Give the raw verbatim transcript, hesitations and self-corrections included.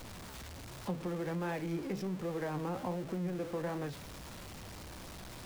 El programari és un programa o un conjunt de programes